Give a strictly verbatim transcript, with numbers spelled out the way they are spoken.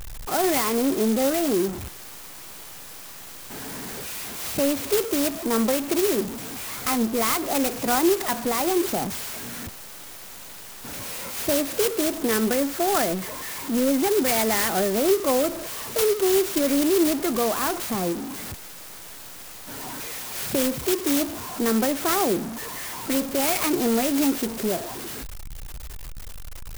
or running in the rain. Safety tip number three. Unplug electronic appliances. Safety tip number four. Use umbrella or raincoat in case you really need to go outside. Safety tip number five. Prepare an emergency kit.